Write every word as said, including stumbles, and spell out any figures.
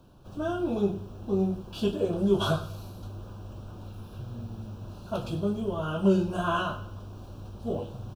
แม่งมึงมึงคิดเองมึงอยู่ปะถ้าคิดมึงอยู่อ่ะมึงนะโห